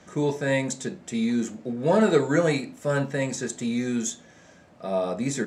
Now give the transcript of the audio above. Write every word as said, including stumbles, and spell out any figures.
cool things to, to use. One of the really fun things is to use, uh, these are